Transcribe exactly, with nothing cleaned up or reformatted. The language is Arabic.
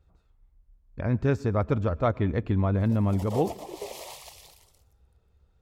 يعني انت هسه اذا ترجع تاكل الاكل مالهن مال قبل